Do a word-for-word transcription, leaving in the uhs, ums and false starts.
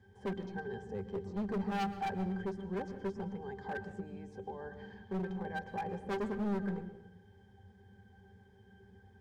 so deterministic. It's, you could have an increased risk for something like heart disease or rheumatoid arthritis. That doesn't mean you're going to